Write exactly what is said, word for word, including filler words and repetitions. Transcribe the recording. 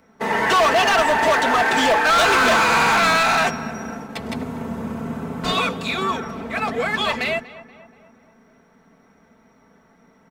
Go on, I gotta report to my P O. Let me go. Fuck you! Get a word, man!